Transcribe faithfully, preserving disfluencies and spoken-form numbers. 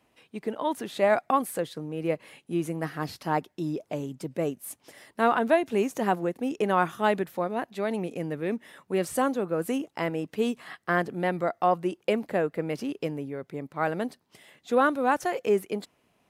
You can also share on social media using the hashtag E A Debates. Now, I'm very pleased to have with me in our hybrid format, joining me in the room, we have Sandro Gozi, M E P and member of the IMCO committee in the European Parliament. Joan Barata is in